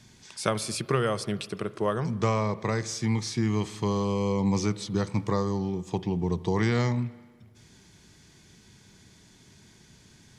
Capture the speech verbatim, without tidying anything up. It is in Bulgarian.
Сам си си проявял снимките, предполагам? Да, правих си, имах си в а, мазето си бях направил фотолаборатория.